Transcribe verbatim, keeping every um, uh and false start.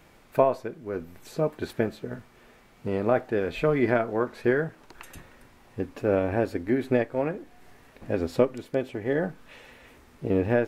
faucet with soap dispenser, and I'd like to show you how it works here. It uh, has a gooseneck on it, has a soap dispenser here, and it has